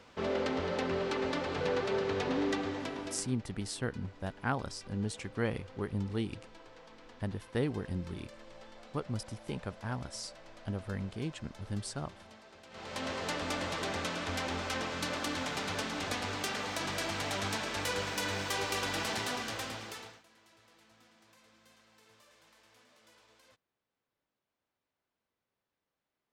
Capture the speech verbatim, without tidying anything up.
It seemed to be certain that Alice and Mister Gray were in league, and if they were in league, what must he think of Alice and of her engagement with himself?